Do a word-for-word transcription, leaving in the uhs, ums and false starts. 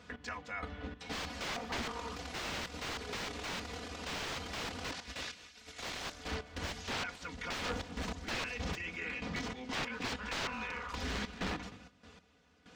Delta. Have some cover. We gotta dig in before we can get down there.